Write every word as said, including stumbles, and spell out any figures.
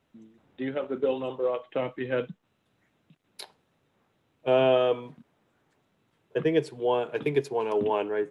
Do you have the bill number off the top of your head? Um, I think it's one. I think it's one oh one, right?